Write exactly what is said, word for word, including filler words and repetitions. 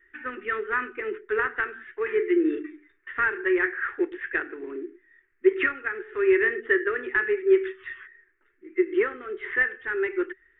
Każdą wiązankę wplatam w swoje dni, twarde jak chłopska dłoń. Wyciągam swoje ręce doń, aby w nie wionąć serca mego